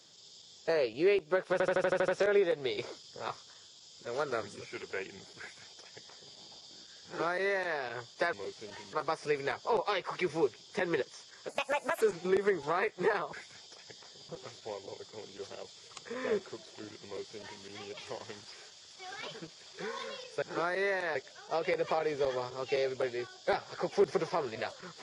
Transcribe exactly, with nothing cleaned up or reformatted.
Hey, you ate breakfast earlier than me. Oh, no wonder. You should have eaten. Oh yeah. That, my bus is leaving now. Oh, I cook you food. Ten minutes. My bus is leaving right now. That's why I love going to your house. Dad cooks food at the most inconvenient times. Oh yeah. Okay, the party's over. Okay, everybody leave. Ah, I cook food for the family now.